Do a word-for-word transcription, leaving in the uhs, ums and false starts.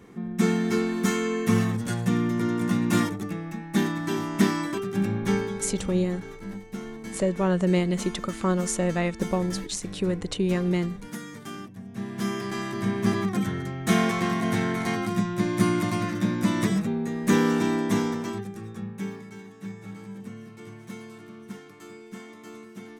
Citoyen, said one of the men as he took a final survey of the bonds which secured the two young men.